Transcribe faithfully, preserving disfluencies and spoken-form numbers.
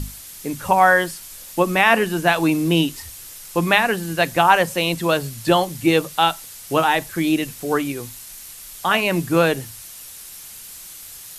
in cars. What matters is that we meet. What matters is that God is saying to us, don't give up what I've created for you. I am good.